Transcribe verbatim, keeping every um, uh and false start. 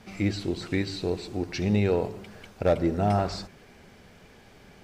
Isus Hristos učinio radi nas